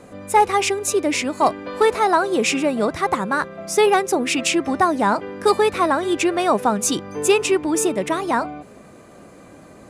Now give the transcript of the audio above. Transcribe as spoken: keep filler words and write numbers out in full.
在他生气的时候，灰太狼也是任由他打骂。虽然总是吃不到羊，可灰太狼一直没有放弃，坚持不懈地抓羊。